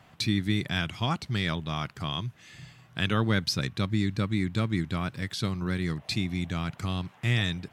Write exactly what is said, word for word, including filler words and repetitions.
t v at hotmail dot com, and our website, w w w dot x zone radio t v dot com, and